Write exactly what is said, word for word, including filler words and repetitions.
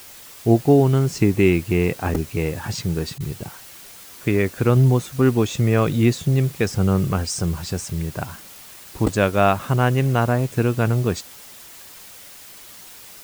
오고 오는 세대에게 알게 하신 것입니다. 그의 그런 모습을 보시며 예수님께서는 말씀하셨습니다. 부자가 하나님 나라에 들어가는 것이